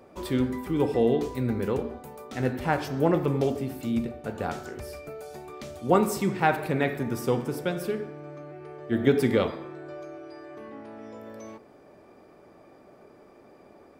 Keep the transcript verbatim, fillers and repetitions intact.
tube through the hole in the middle and attach one of the multi-feed adapters. Once you have connected the soap dispenser, you're good to go.